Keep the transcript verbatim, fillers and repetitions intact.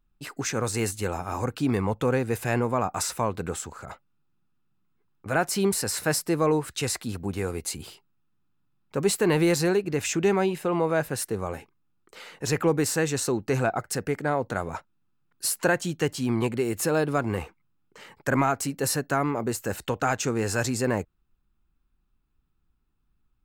jich už rozjezdila a horkými motory vyfénovala asfalt do sucha. Vracím se z festivalu v Českých Budějovicích. To byste nevěřili, kde všude mají filmové festivaly. Řeklo by se, že jsou tyhle akce pěkná otrava. Ztratíte tím někdy i celé dva dny. Trmácíte se tam, abyste v Totáčově zařízené